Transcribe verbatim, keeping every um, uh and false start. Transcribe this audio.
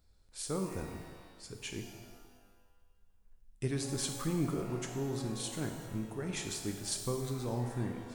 So then, said she, it is the supreme good which rules in strength and graciously disposes all things.